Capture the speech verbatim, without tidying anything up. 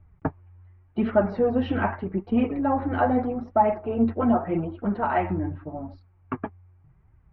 Die französischen Aktivitäten laufen allerdings weitgehend unabhängig unter eigenen Fonds.